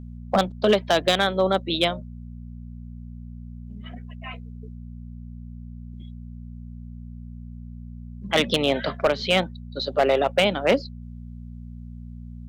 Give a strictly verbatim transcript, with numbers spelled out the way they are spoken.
¿Cuánto le estás ganando a una pilla? Al quinientos por ciento. Entonces vale la pena, ¿ves?